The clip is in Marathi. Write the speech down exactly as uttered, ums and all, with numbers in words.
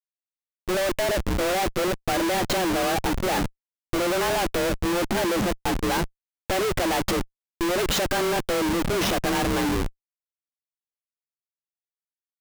नंतर डोळ्यातील पडद्याच्या जवळ असल्या रुग्णाला तो मोठा दिसत असला तरी कदाचित निरीक्षकांना तो दिसू शकणार नाही.